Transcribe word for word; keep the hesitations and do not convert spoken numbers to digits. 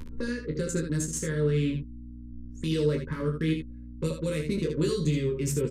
that. It doesn't necessarily feel like power creep, but what I think it will do is those